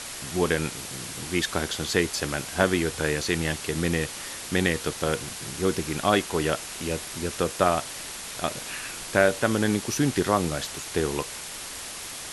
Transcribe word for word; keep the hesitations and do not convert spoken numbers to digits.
vuoden viisi kahdeksan seitsemän häviötä ja sen jälkeen menee, menee tota, joitakin aikoja. Ja, ja tota, tämä tämmöinen niin kuin syntirangaistus teolo,